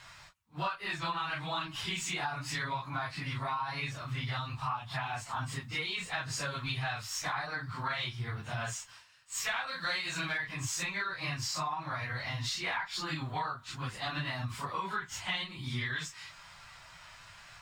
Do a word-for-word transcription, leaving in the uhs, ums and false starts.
What is going on, everyone? Casey Adams here. Welcome back to the Rise of the Young podcast. On today's episode, we have Skylar Grey here with us. Skylar Grey is an American singer and songwriter, and she actually worked with Eminem for over ten years.